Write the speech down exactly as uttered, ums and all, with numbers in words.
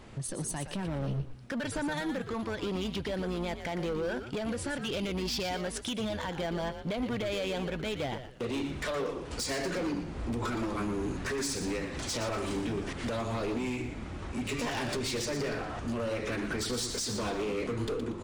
Seusai caroling, kebersamaan berkumpul ini juga mengingatkan Dewa yang besar di Indonesia meski dengan agama dan budaya yang berbeda. Jadi kalau saya itu kan bukan orang Kristen ya, saya orang Hindu. Dalam hal ini kita antusias saja merayakan Christmas sebagai bentuk